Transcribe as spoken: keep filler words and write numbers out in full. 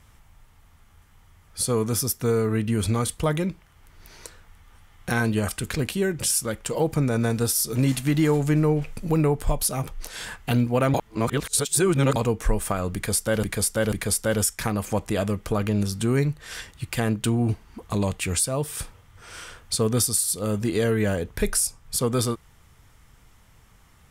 So this is the reduce noise plugin, and you have to click here, just like to open, and then this neat video window window pops up. And what I'm not auto profile, because that because that because that is kind of what the other plugin is doing. You can't do a lot yourself. So this is uh, the area it picks. So this is